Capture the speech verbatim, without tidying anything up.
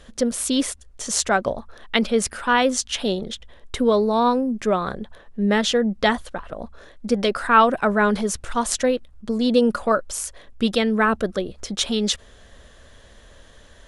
Tim ceased to struggle, and his cries changed to a long-drawn, measured death rattle. Did the crowd around his prostrate, bleeding corpse begin rapidly to change?